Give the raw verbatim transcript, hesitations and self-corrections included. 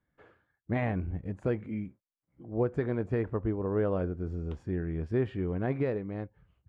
man, it's like, what's it going to take for people to realize that this is a serious issue? And I get it, man.